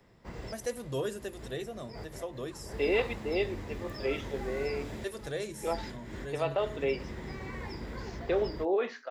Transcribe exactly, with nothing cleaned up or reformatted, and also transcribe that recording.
Mas teve o dois ou teve o três ou não? Teve só o dois? Teve, teve. Teve o três também. Teve o três? Eu acho que teve até o três. Tem o dois, cara.